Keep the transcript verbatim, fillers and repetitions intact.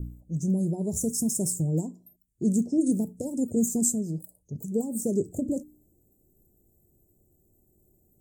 Du moins, il va avoir cette sensation-là. Et du coup, il va perdre confiance en vous. Donc là, vous allez complètement